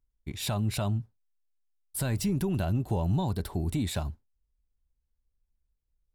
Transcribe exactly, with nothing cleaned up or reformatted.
商商，在晋东南广袤的土地上。